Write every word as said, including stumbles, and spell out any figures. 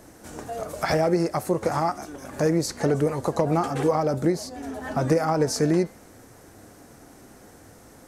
waxyaabihii afurka ahaa qaybihiisa kala duwan oo ka koobnaa hadduu ahaa briis haddii ahaa saliid